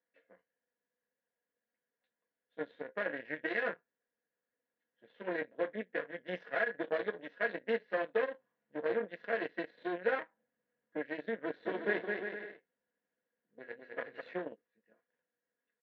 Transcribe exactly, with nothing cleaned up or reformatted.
Ce ne sont pas les Judéens, ce sont les brebis perdues d'Israël, du royaume d'Israël, les descendants du royaume d'Israël, et c'est ceux-là que Jésus veut sauver de la disparition, et cetera.